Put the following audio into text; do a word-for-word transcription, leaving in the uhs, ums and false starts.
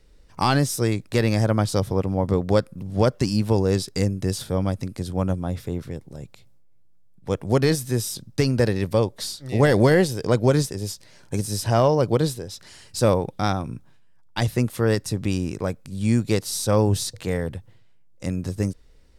honestly, getting ahead of myself a little more, but what what the evil is in this film, I think, is one of my favorite. Like, what what is this thing that it evokes? Yeah. Where where is it? Like, what is this? Is this like, is this hell? Like, what is this? So, um, I think for it to be like, you get so scared in the things.